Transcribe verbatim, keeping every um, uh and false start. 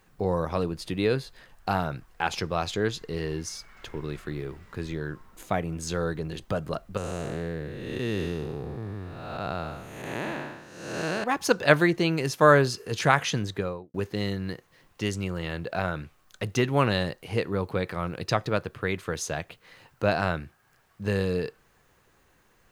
or Hollywood Studios, um, Astro Blasters is totally for you because you're fighting Zurg and there's Bud. Bud uh, wraps up everything as far as attractions go within Disneyland. Um, I did want to hit real quick on. I talked about the parade for a sec, but um, the